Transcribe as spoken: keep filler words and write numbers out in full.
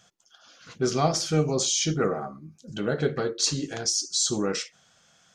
His last film was "Shibiram", directed by T S Suresh.